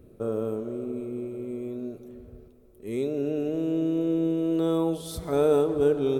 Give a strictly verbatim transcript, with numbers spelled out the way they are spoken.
آمين. إن أصحاب